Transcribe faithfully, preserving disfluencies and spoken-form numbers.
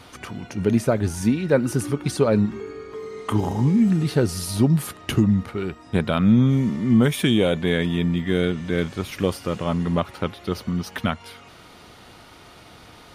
tut. Und wenn ich sage See, dann ist es wirklich so ein grünlicher Sumpftümpel. Ja, dann möchte ja derjenige, der das Schloss da dran gemacht hat, dass man es knackt.